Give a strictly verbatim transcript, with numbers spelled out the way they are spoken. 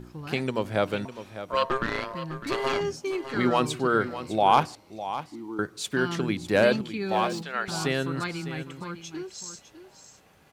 kingdom of heaven. We once were lost. We were spiritually um, dead. We lost in our sins.